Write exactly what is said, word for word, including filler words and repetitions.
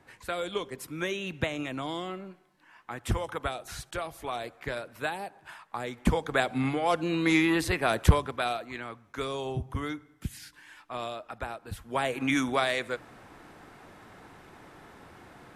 So look, it's me banging on. I talk about stuff like uh, that. I talk about modern music. I talk about, you know, girl groups, uh, about this way, new wave of